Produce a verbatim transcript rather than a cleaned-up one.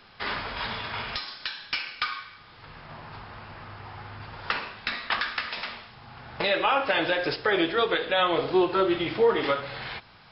Yeah, a lot of times I have to spray the drill bit down with a little W D forty, but